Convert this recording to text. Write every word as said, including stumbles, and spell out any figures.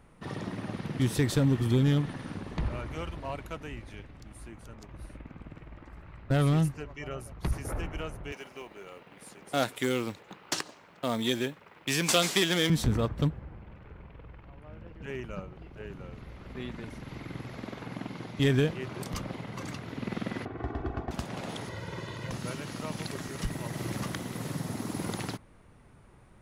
yüz seksen dokuz dönüyorum. Ya gördüm arkada iyice yüz seksen dokuz. Nerede lan? Siste biraz, siste biraz belirli oluyor abi yüz seksen. Hah gördüm. Tamam yedi. Bizim tank değil mi emin misiniz? Attım. Değil abi, değil abi. Değil değil. yedi. yedi. Ben etrafa bakıyorum.